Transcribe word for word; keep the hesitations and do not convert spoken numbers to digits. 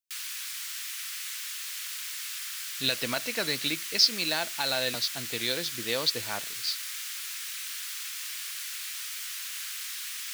La temática del clic es similar a la de los anteriores videos de Harris.